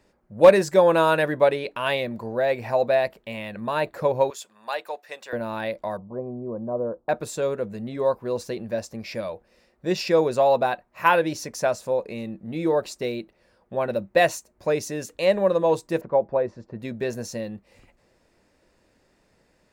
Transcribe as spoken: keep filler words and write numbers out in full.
What is going on, everybody? I am Greg Helbeck, and my co-host Michael Pinter and I are bringing you another episode of the New York Real Estate Investing Show. This show is all about how to be successful in New York State, one of the best places and one of the most difficult places to do business in.